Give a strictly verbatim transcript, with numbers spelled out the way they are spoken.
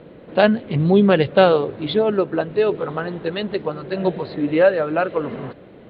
están en muy mal estado y yo lo planteo permanentemente cuando tengo posibilidad de hablar con los funcionarios.